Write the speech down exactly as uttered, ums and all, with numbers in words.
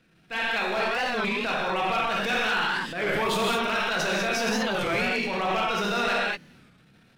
Cacahuaycando ahorita por la parte externa. David Paulson trata de acercarse mucho ahí por la parte central.